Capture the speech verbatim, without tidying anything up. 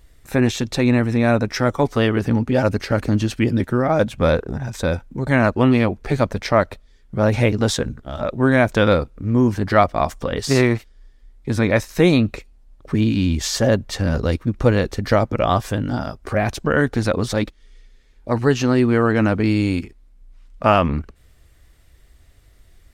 finished it, taking everything out of the truck. Hopefully everything will be out of the truck and just be in the garage, but I have to, we're going to, when we go pick up the truck, we're like, hey, listen, uh, we're going to have to move the drop-off place. Yeah. Because, like, I think we said to, like, we put it to drop it off in uh, Prattsburg, because that was, like, originally we were going to be, um,